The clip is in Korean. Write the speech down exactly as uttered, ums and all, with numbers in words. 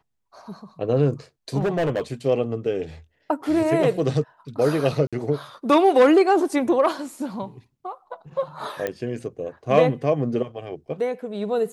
아, 나는 두 번 어. 만에 맞출 줄 알았는데 아, 그래. 생각보다 멀리 가가지고. 너무 멀리 가서 지금 돌아왔어. 아, 재밌었다. 다음 네. 다음 문제로 한번 해볼까? 네, 그럼 이번에